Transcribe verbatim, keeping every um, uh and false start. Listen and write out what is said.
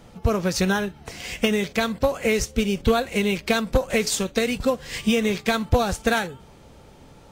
profesional, en el campo espiritual, en el campo exotérico y en el campo astral.